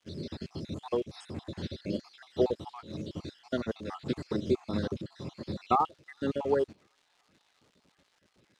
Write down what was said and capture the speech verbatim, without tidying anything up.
Not in no way.